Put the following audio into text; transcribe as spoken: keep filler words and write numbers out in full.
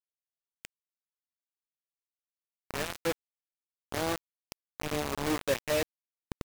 Move the head